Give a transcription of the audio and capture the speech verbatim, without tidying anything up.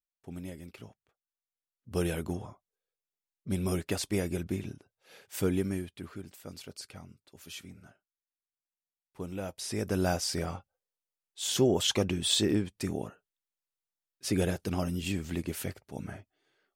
på min egen kropp. Börjar gå. Min mörka spegelbild följer mig ut ur skyltfönstrets kant och försvinner. På en löpsedel läser jag: så ska du se ut i år. Cigaretten har en ljuvlig effekt på mig